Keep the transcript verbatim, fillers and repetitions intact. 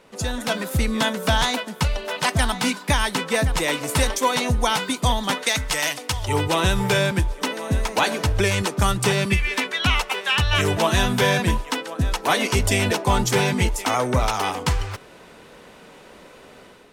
Just let me feel my vibe. That kind of big car you get there. You say Troy and Wappy on my keke. You want to envy me? Why you playing the country me? You want to envy me? Why you eating the country meat? Ah, wow.